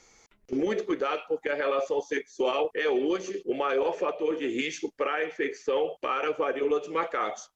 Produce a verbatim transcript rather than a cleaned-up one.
Muito cuidado, porque a relação sexual é hoje o maior fator de risco para a infecção para a varíola dos macacos.